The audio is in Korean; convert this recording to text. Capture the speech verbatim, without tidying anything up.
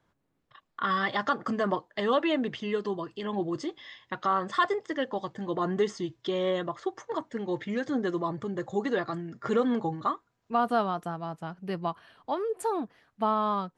아, 약간, 근데 막 에어비앤비 빌려도 막 이런 거 뭐지? 약간 사진 찍을 거 같은 거 만들 수 있게 막 소품 같은 거 빌려주는 데도 많던데 거기도 약간 그런 건가? 맞아, 맞아, 맞아. 근데 막 엄청 막